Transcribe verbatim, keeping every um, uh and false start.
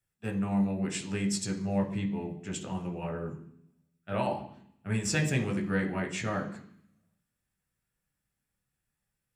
than normal, which leads to more people just on the water at all. I mean, the same thing with a great white shark.